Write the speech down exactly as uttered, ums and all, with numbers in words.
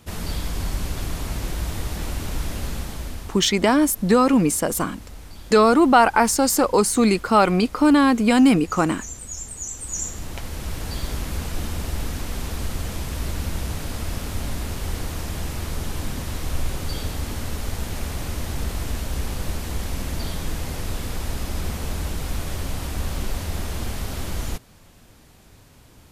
پوشیده است دارو می سازند. دارو بر اساس اصولی کار می کند یا نمی کند؟